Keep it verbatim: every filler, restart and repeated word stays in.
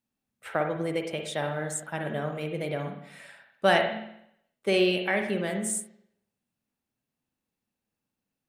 Probably they take showers, I don't know, maybe they don't, but they are humans.